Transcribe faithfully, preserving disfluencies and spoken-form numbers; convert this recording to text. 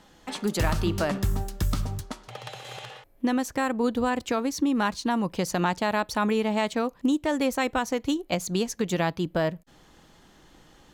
ગુજરાતી પર નમસ્કાર. બુધવાર ચોવીસમી માર્ચના મુખ્ય સમાચાર આપ સાંભળી રહ્યા છો નીતલ દેસાઈ પાસેથી એસબીએસ ગુજરાતી પર.